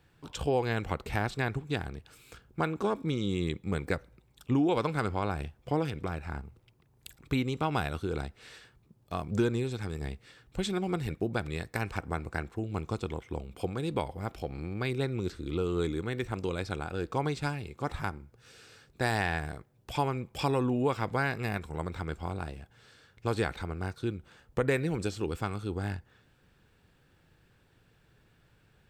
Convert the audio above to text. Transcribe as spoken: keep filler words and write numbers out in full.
โชว์งานพอดแคสต์งานทุกอย่างเนี่ยมันก็มีเหมือนกับรู้ว่าต้องทำไปเพราะอะไรเพราะเราเห็นปลายทางปีนี้เป้าหมายเราคืออะไรเอ่อเดือนนี้เราจะทำยังไงเพราะฉะนั้นพอมันเห็นปุ๊บแบบนี้การผัดวันประกันพรุ่งมันก็จะลดลงผมไม่ได้บอกว่าผมไม่เล่นมือถือเลยหรือไม่ได้ทำตัวไร้สาระเลยก็ไม่ใช่ก็ทำแต่พอมันพอเรารู้อะครับว่างานของเรามันทำไปเพราะอะไรอะเราจะอยากทำมันมากขึ้นประเด็นที่ผมจะสรุปให้ฟังก็คือว่า